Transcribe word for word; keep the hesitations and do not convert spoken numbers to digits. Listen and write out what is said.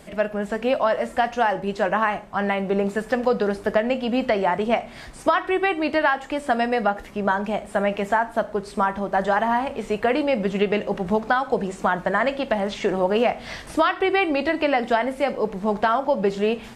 Network मिल सके और इसका ट्रायल भी चल रहा है। ऑनलाइन बिलिंग सिस्टम को दुरुस्त करने की भी तैयारी है। स्मार्ट प्रीपेड मीटर आज के समय में वक्त की मांग है। समय के साथ सब कुछ स्मार्ट होता जा रहा है। इसी कड़ी में बिजली बिल उपभोक्ताओं को भी स्मार्ट बनाने की पहल शुरू हो गई है। स्मार्ट प्रीपेड मीटर के लग जाने से अब उपभोक्ताओं को बिजली